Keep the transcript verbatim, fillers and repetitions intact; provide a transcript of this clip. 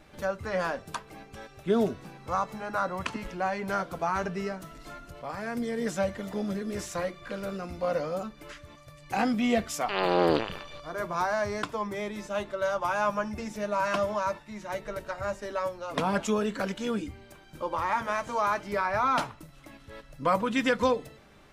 चलते हैं। क्यों? तो आपने ना रोटी खिलाई ना कबाड़ दिया। पाया मेरी साइकिल को, मुझे मेरी cycle number M B x. अरे भाया ये तो मेरी साइकिल है भाया, मंडी से लाया हूँ, आपकी साइकिल कहाँ से लाऊंगा? हाँ चोरी कल की हुई। तो भाया मैं तो आज ही आया। बाबूजी देखो